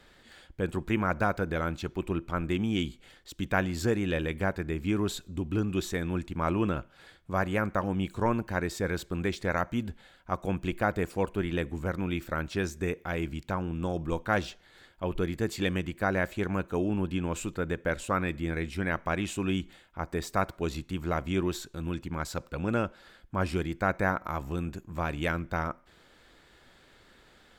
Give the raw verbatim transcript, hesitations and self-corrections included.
Pentru prima dată de la începutul pandemiei, spitalizările legate de virus dublându-se în ultima lună, varianta Omicron, care se răspândește rapid, a complicat eforturile guvernului francez de a evita un nou blocaj. Autoritățile medicale afirmă că unul din o sută de persoane din regiunea Parisului a testat pozitiv la virus în ultima săptămână, majoritatea având varianta